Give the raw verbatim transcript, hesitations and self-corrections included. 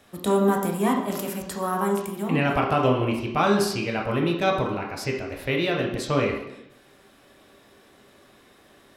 Autor material, el que efectuaba el tiro. En el apartado municipal sigue la polémica por la caseta de feria del P S O E.